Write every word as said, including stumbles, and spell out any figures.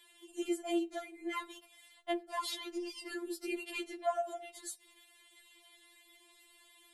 It is a dynamic and passionate leader who's dedicated not only to